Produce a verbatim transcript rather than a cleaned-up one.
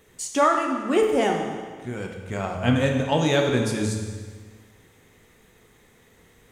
Started with him. Good God. And, and all the evidence is